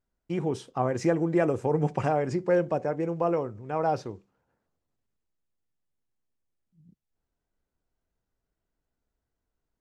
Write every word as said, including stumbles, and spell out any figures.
Hijos, a ver si algún día los formo para ver si pueden patear bien un balón. Un abrazo.